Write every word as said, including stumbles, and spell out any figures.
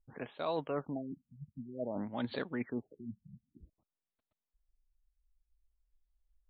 The cell does not water once it reaches the